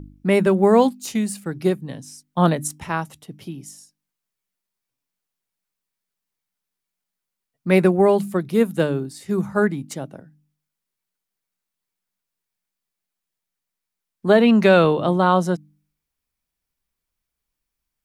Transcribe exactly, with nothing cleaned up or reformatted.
May the world choose forgiveness on its path to peace. May the world forgive those who hurt each other. Letting go allows us